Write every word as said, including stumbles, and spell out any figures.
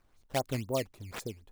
Captain Blood considered.